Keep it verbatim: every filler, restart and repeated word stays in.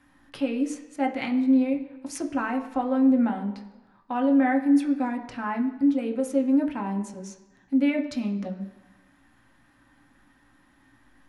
Case, said the engineer, of supply following demand. All Americans regard time and labor-saving appliances, and they obtained them.